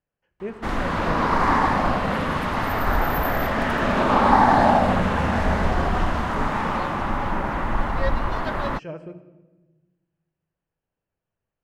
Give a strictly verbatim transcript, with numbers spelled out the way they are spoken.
شاید